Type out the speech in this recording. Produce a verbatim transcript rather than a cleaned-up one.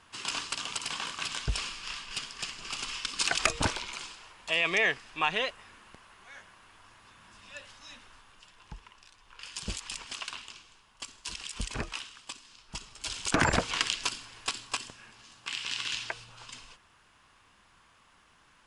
Hey, Amir, am I hit?